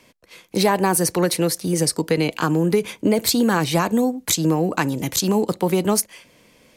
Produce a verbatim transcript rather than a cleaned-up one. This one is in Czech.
Žádná ze společností ze skupiny Amundi nepřijímá žádnou přímou ani nepřímou odpovědnost